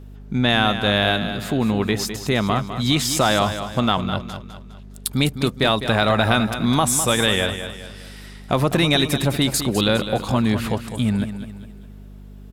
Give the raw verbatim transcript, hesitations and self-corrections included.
med eh, fornordiskt tema, gissar jag på namnet. Mitt uppe i allt det här har det hänt massa grejer. Jag har fått ringa lite trafikskolor och har nu fått in